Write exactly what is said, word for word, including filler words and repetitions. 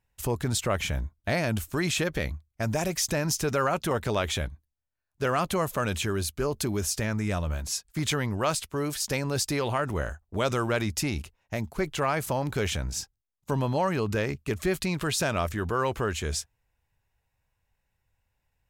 full construction, and free shipping, and that extends to their outdoor collection. Their outdoor furniture is built to withstand the elements, featuring rust-proof stainless steel hardware, weather-ready teak, and quick-dry foam cushions. For Memorial Day, get fifteen percent off your Burrow purchase